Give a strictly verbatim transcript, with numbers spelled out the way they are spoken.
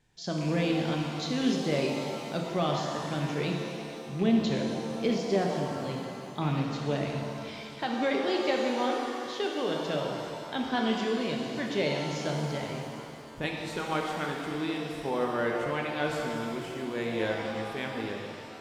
Some rain on Tuesday across the country. Winter is definitely on its way. Have a great week, everyone. Shavua Tov. I'm Hannah Julian for J M Sunday. Thank you so much, Hannah Julian, for uh, joining us, and we wish you a, uh, and your family a